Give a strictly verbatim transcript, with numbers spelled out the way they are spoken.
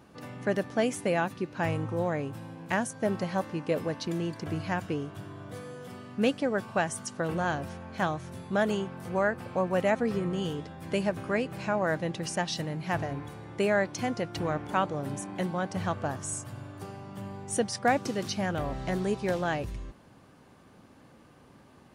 For the place they occupy in glory, ask them to help you get what you need to be happy. Make your requests for love, health, money, work, or whatever you need. They have great power of intercession in heaven. They are attentive to our problems and want to help us. Subscribe to the channel and leave your like.